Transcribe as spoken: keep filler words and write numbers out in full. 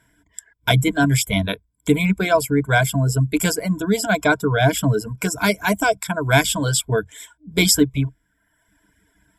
I didn't understand it. Did anybody else read rationalism? Because, and the reason I got to rationalism, because I, I thought kind of rationalists were basically people